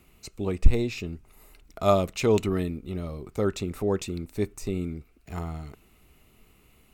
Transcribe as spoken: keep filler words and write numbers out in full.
exploitation of children, you know, thirteen, fourteen, fifteen, uh,